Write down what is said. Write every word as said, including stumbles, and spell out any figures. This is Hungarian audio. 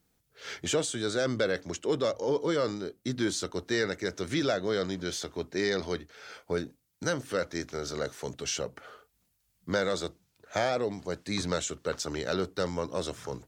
És az, hogy az emberek most oda, olyan időszakot élnek, illetve a világ olyan időszakot él, hogy, hogy nem feltétlenül ez a legfontosabb. Mert az a három vagy tíz másodperc, ami előttem van, az a fontos.